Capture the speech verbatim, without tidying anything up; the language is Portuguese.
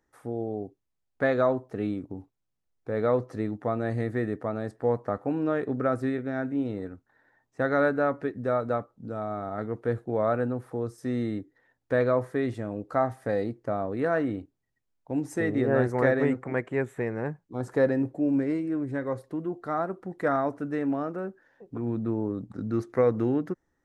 for pegar o trigo, pegar o trigo para nós revender, para nós exportar, como nós, o Brasil ia ganhar dinheiro? Se a galera da, pe- da, da, da agropecuária não fosse pegar o feijão, o café e tal, e aí? Como Sim, seria? e aí, Nós como é querendo, que, como é co- que ia ser, né? nós querendo comer e os negócios tudo caro porque a alta demanda do, do, dos produtos.